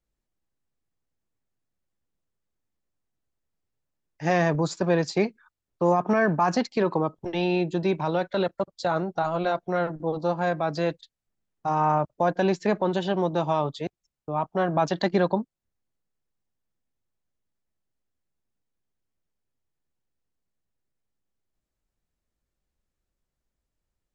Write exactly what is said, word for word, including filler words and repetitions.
হ্যাঁ, বুঝতে পেরেছি। তো আপনার বাজেট কিরকম? আপনি যদি ভালো একটা ল্যাপটপ চান তাহলে আপনার বোধ হয় বাজেট আহ পঁয়তাল্লিশ থেকে পঞ্চাশের মধ্যে হওয়া উচিত। তো আপনার বাজেটটা কিরকম?